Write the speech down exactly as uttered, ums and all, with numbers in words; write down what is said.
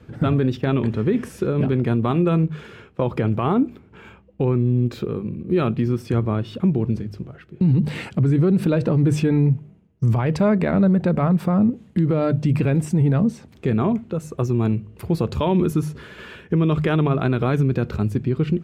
Dann bin ich gerne unterwegs, äh, ja. bin gern wandern, fahre auch gern Bahn. Und ähm, ja, dieses Jahr war ich am Bodensee zum Beispiel. Mhm. Aber Sie würden vielleicht auch ein bisschen weiter gerne mit der Bahn fahren, über die Grenzen hinaus? Genau, das, also mein großer Traum ist es, immer noch gerne mal eine Reise mit der Transsibirischen